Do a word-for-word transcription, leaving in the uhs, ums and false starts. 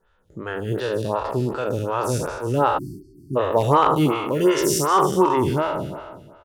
मैंने जब बाथरूम का दरवाज़ा खोला, तो वहाँ एक बड़ी साँप खुली है।